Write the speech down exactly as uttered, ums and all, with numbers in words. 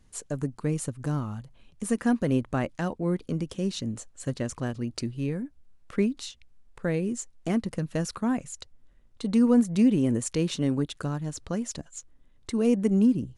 of the grace of God is accompanied by outward indications such as gladly to hear, preach, praise, and to confess Christ, to do one's duty in the station in which God has placed us, to aid the needy,